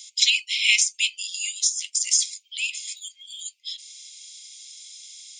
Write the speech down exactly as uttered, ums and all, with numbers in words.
clip has been used successfully for more